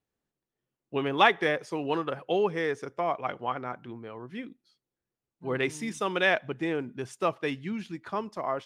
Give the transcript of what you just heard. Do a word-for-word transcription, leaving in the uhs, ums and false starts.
Women like that. So one of the old heads had thought, like, why not do male reviews? Where mm-hmm. they see some of that, but then the stuff they usually come to our